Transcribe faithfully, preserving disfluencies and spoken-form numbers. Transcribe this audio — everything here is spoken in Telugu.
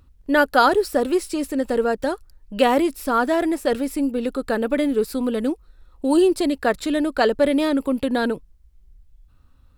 నా కారు సర్వీస్ చేసిన తర్వాత గ్యారేజ్ సాధారణ సర్వీసింగ్ బిల్లుకు కనబడని రుసుములను, ఊహించని ఖర్చులను కలపరనే అనుకుంటున్నాను.